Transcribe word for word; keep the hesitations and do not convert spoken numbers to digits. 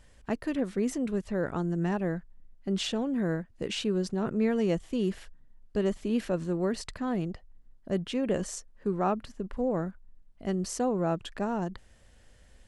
I could have reasoned with her on the matter, and shown her that she was not merely a thief, but a thief of the worst kind, a Judas who robbed the poor, and so robbed God.